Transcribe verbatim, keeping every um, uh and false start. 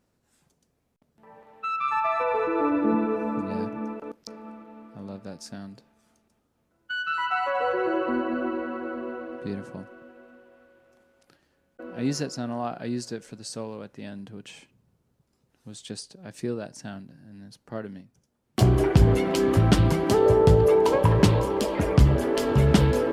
Yeah, I love that sound. Beautiful. I use that sound a lot. I used it for the solo at the end, which was just, I feel that sound, and it's part of me.